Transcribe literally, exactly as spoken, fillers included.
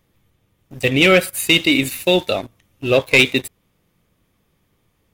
The nearest city is Fulton, located